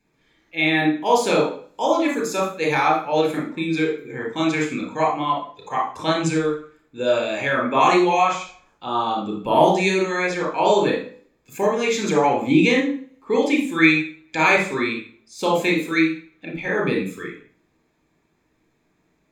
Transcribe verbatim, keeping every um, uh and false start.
And also, all the different stuff that they have, all the different cleanser, hair cleansers from the crop mop, the crop cleanser, the hair and body wash, uh, the ball deodorizer, all of it. The formulations are all vegan, cruelty-free, dye-free, sulfate-free, and paraben-free.